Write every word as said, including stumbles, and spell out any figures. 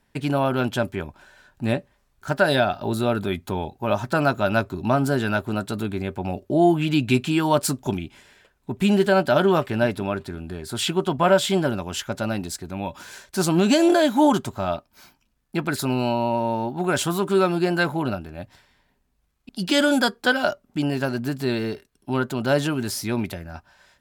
駅の アールワン チャンピオンね、片やオズワルド伊藤、これは畑中なく漫才じゃなくなった時にやっぱもう大喜利激弱ツッコミ、ピンネタなんてあるわけないと思われてるんで、そう仕事バラシになるのは仕方ないんですけども、その無限大ホールとかやっぱりその僕ら所属が無限大ホールなんでね、いけるんだったらピンネタで出てもらっても大丈夫ですよみたいな